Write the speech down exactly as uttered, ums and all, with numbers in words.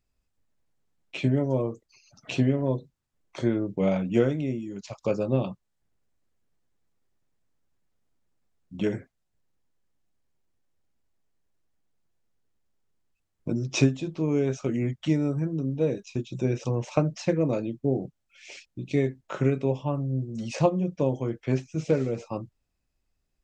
김영학, 김영학 그 뭐야 여행의 이유 작가잖아. 여, 아니 제주도에서 읽기는 했는데 제주도에서 산 책은 아니고 이게 그래도 한 이, 삼 년 동안 거의 베스트셀러에서 한